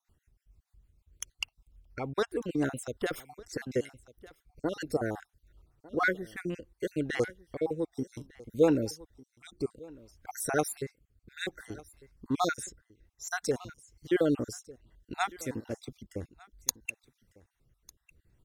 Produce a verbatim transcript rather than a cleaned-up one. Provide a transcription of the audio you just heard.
Abɔde mu nyansapɛfo sɛdɛ wɔnta wɔahwehwɛ mu ehu dɛ ɔwɔ hɔ bi Venus, Pluto, Asase, Mercury, Mars, Saturn, Uranus, Neptune na Jupiter.